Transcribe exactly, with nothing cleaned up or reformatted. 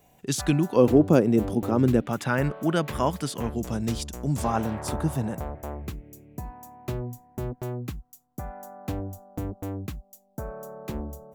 Ist genug Europa in den Programmen der Parteien oder braucht es Europa nicht, um Wahlen zu gewinnen?